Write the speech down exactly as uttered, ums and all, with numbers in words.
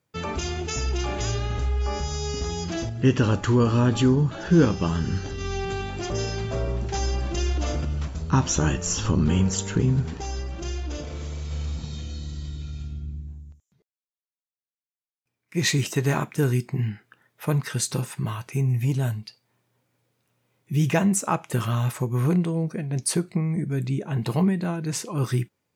Literaturradio Hörbahn Abseits vom Mainstream. Geschichte der Abderiten von Christoph Martin Wieland. Wie ganz Abdera vor Bewunderung und Entzücken über die Andromeda des Eurip